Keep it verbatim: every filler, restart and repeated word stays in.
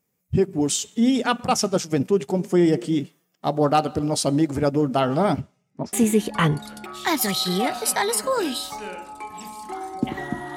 recurso. E a Praça da Juventude, como foi aqui abordada pelo nosso amigo vereador Darlan. Sie sich an. Also hier ist alles ruhig.